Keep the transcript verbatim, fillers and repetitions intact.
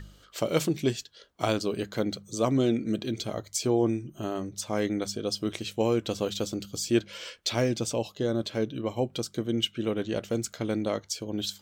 veröffentlicht. Also ihr könnt sammeln mit Interaktion, äh, zeigen, dass ihr das wirklich wollt, dass euch das interessiert. Teilt das auch gerne, teilt überhaupt das Gewinnspiel oder die Adventskalenderaktion. Ich